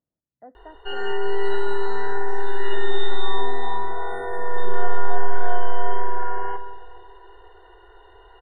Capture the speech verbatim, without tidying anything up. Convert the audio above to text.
Estas